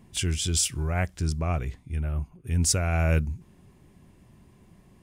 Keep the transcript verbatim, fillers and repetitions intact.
just racked his body, you know, inside,